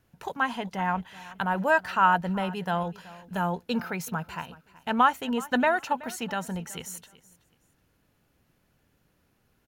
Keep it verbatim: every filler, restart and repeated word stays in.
put my head down and I work hard, then maybe they'll they'll increase my pay. And my thing is, the meritocracy doesn't exist.